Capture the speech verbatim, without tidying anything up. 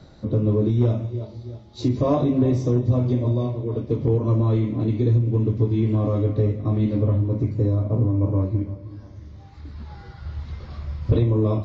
പെട്ടെന്ന് വലിയ ശിഫാഇന്റെ സൗഭാഗ്യം അല്ലാഹു കൊടുത്ത് പൂർണ്ണമായും അനുഗ്രഹം കൊണ്ട് പൊതിയുമാറാകട്ടെ. ആമീൻ ബിറഹ്മതിക യാ അർഹമർ റഹീം. പ്രിയമുള്ള